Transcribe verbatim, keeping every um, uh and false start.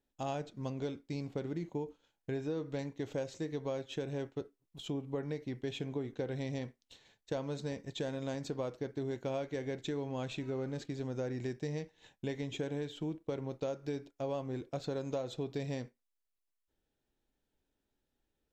आज मंगल तीन फरवरी को रिजर्व बैंक के फैसले के बाद शरह सूद बढ़ने की पेशनगोई कर रहे हैं। चामर्स ने चैनल नाइन से बात करते हुए कहा कि अगरचे वो माशी गवर्नेंस की जिम्मेदारी लेते हैं, लेकिन शरह सूद पर मुतअद्दिद अवामिल असरअंदाज होते हैं।